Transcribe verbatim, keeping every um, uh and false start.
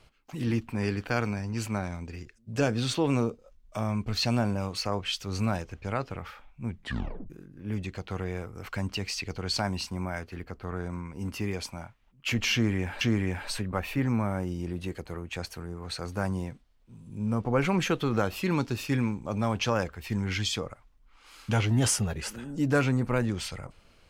элитное, элитарное, не знаю, Андрей. Да, безусловно, профессиональное сообщество знает операторов, ну, люди, которые в контексте, которые сами снимают или которым интересно чуть шире, шире судьба фильма и людей, которые участвовали в его создании. Но по большому счету, да, фильм — это фильм одного человека, фильм режиссера. Даже не сценариста. И даже не продюсера.